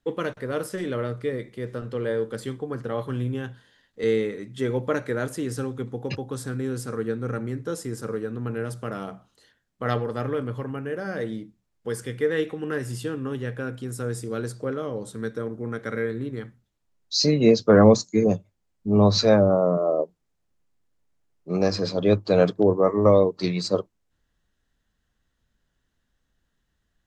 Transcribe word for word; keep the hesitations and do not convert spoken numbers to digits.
llegó para quedarse y la verdad que, que tanto la educación como el trabajo en línea eh, llegó para quedarse y es algo que poco a poco se han ido desarrollando herramientas y desarrollando maneras para, para abordarlo de mejor manera y pues que quede ahí como una decisión, ¿no? Ya cada quien sabe si va a la escuela o se mete a alguna carrera en línea. Sí, esperemos que no sea necesario tener que volverlo a utilizar